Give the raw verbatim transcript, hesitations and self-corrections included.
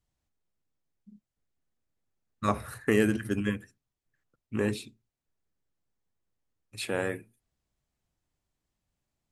صح، هي دي اللي في دماغي. ماشي. مش عارف.